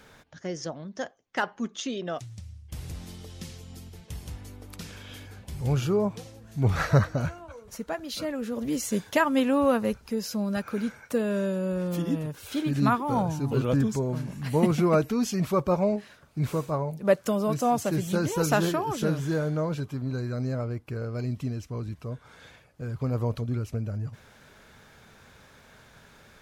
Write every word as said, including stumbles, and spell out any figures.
Présente Cappuccino. Bonjour. Bon. C'est pas Michel aujourd'hui, c'est Carmelo avec son acolyte euh, Philippe. Philippe, Philippe Marant. Bonjour à tous. Pour... Bonjour à tous, une fois par an. Une fois par an. Bah, de temps en temps, ça fait du bien, ça, ça, faisait, ça change. Ça faisait un an, j'étais venu l'année dernière avec euh, Valentine Esposito, euh, qu'on avait entendu la semaine dernière.